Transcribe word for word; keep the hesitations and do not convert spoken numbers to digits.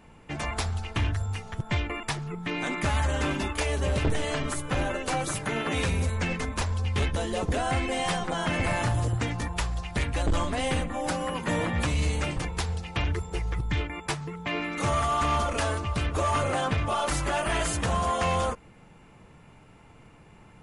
Encara em queda temps per descobrir tot allò que m'he amagat i que no m'he volgut dir. Corren, corren pels carrers, corren.